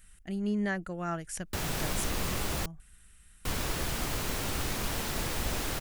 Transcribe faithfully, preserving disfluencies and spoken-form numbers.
and he need not go out except for the best.